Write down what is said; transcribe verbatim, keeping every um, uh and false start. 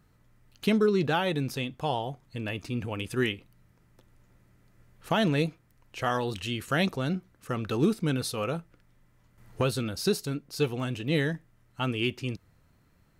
Kimberly died in Saint Paul in nineteen twenty-three. Finally, Charles G. Franklin from Duluth, Minnesota, was an assistant civil engineer on the eighteen